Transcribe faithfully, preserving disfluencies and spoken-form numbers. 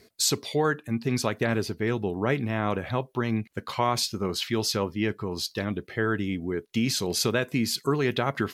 support and things like that is available right now to help bring the cost of those fuel cell vehicles down to parity with diesel so that these early adopter